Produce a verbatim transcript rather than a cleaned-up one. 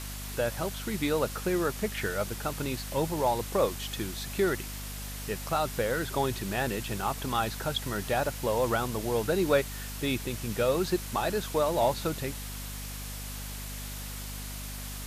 that helps reveal a clearer picture of the company's overall approach to security. If Cloudflare is going to manage and optimize customer data flow around the world anyway, the thinking goes it might as well also take